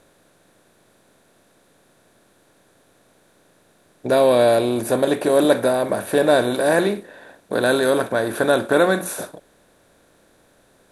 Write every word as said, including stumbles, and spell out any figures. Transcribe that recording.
ده هو الزمالك يقول لك ده مقفلنا للاهلي، والاهلي يقول لك مقفلنا للبيراميدز.